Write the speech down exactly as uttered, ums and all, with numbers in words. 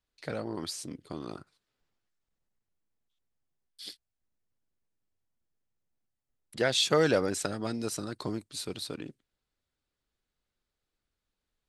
Çıkaramamışsın konuda. Ya şöyle mesela ben de sana komik bir soru sorayım.